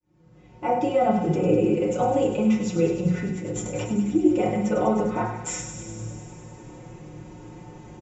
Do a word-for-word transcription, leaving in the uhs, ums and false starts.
At the end of the day, it's only interest rate increases that can really get into all the cracks.